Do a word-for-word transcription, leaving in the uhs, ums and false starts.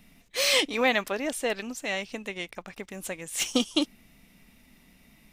Y bueno, podría ser, no sé, hay gente que capaz que piensa que sí.